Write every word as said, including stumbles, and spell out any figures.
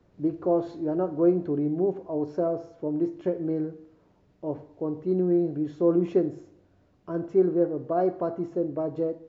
because we are not going to remove ourselves from this treadmill of continuing resolutions until we have a bipartisan budget